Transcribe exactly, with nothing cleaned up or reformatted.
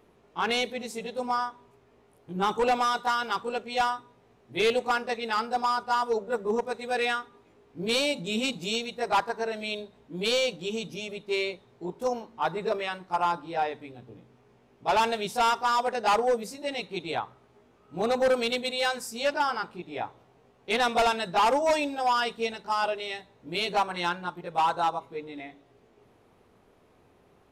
අනේපිඬු සිටුතුමා, නකුල මාතා, නකුල පියා, වේලුකණ්ඨකී නන්ද මාතාව, උග්‍ර ගෘහපතිවරයා මේ ගිහි ජීවිත ගත කරමින් මේ ගිහි ජීවිතේ උතුම් අධිගමයන් කරා ගියාය පින්තුනි. බලන්න විසාකාවට දරුවෝ විසි දෙනෙක් හිටියා. මොනබුරු මිනිබිරියන් සිය ගාණක් හිටියා. එහෙනම් බලන්න දරුවෝ ඉන්නවායි කියන කාරණය මේ ගමන යන්න අපිට බාධාවක් වෙන්නේ නැහැ.